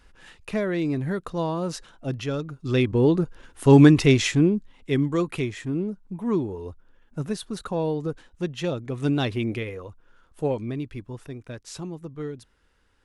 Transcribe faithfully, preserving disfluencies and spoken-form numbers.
carrying in her claws a jug labeled Fomentation, Embrocation, Gruel. This was called the jug of the nightingale, for many people think that some of the birds